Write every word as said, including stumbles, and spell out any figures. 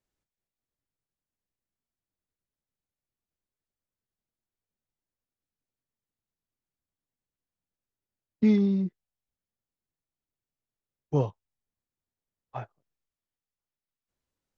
えー、うわ、はい。